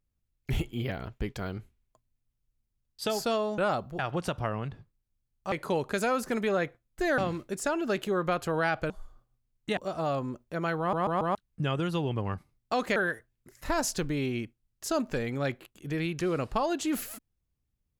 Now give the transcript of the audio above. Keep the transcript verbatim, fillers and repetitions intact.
Yeah, big time. So, so uh, yeah, what's up, Harland? Okay, cool. Because I was gonna be like, there. Um, it sounded like you were about to wrap it. Yeah. Um, am I wrong? Wrong? Wrong? No, there's a little bit more. Okay, there has to be something. Like, did he do an apology? F-